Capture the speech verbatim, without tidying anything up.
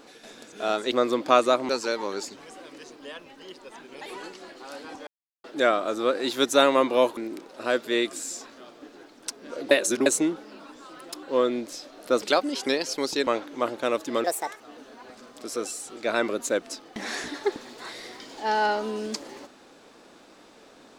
Äh, ich meine, so ein paar Sachen das selber wissen. Ja, also ich würde sagen, man braucht ein halbwegs Essen und das klappt nicht, ne? Es muss jeder machen kann, auf die man Lust hat. Das ist das Geheimrezept. ähm...